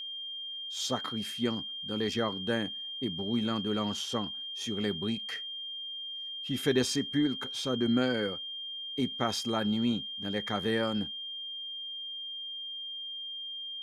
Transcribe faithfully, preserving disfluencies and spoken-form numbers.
sacrifiant dans les jardins et brûlant de l'encens sur les briques, qui fait des sépulcres sa demeure et passe la nuit dans les cavernes.